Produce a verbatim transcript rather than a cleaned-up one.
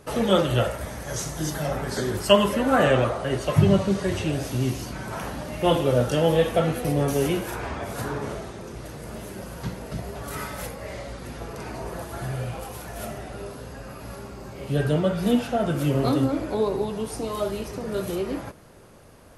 Filmando já. Só não filma ela. Aí, só filma tudo pertinho assim, isso. Pronto, galera. Tem uma mulher que tá me filmando aí. Já deu uma desinchada de ontem. Uhum. O, o do senhor ali, o dele.